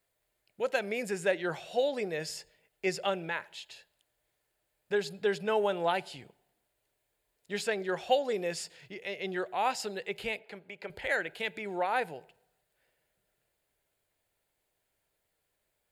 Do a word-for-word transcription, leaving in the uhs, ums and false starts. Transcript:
What that means is that your holiness is unmatched. There's, there's no one like you. You're saying your holiness and your awesomeness, it can't be compared. It can't be rivaled.